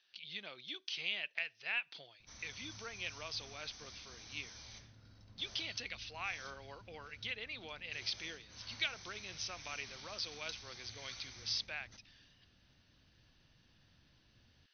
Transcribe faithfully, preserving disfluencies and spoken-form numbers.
you know, you can't, at that point, if you bring in Russell Westbrook for a year, you can't take a flyer or, or get anyone inexperienced. You got to bring in somebody that Russell Westbrook is going to respect.